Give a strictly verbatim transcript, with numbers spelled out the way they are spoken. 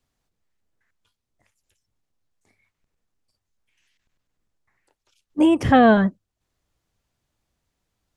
นี่เธอ